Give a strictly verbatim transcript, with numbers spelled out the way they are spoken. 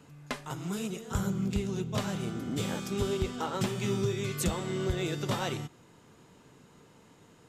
А мы не ангелы, парень, нет, мы не ангелы, темные твари.